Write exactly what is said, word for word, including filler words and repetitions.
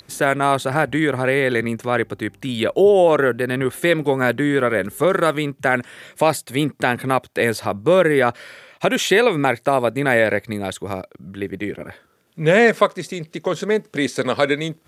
Så här dyr har elen inte varit på typ tio år. Den är nu fem gånger dyrare än förra vintern, fast vintern knappt ens har börjat. Har du själv märkt av att dina elräkningar skulle ha blivit dyrare? Nej, faktiskt inte. I konsumentpriserna har den inte